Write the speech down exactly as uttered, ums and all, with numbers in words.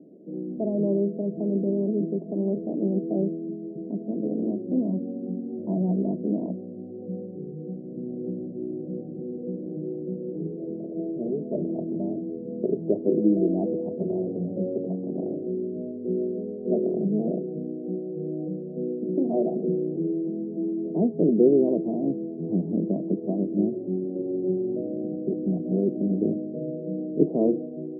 But I know there's going to come a day when he's just going to look at me and say, I can't do any less than that. I have nothing else. Well, we've got to talk about it. But it's definitely easier not to talk about it than it is to talk about it. He doesn't want to hear it. It's too hard on him. I've been busy all the time. I don't think about it much. It's not the right thing to do. It's hard.